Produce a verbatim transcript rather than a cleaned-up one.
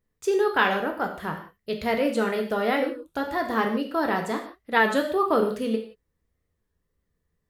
ପ୍ରାଚୀନ କାଳର କଥା, ଏଠାରେ ଜଣେ ଦୟାଳୁ ତଥା ଧାର୍ମିକ ରାଜା ରାଜତ୍ୱ କରୁଥିଲେ।